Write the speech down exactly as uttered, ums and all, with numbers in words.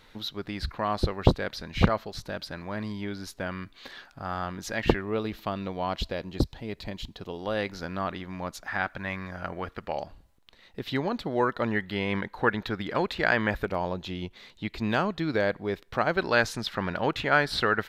with these crossover steps and shuffle steps, and when he uses them, um, it's actually really fun to watch that and just pay attention to the legs and not even what's happening uh, with the ball. If you want to work on your game according to the O T I methodology, you can now do that with private lessons from an O T I certified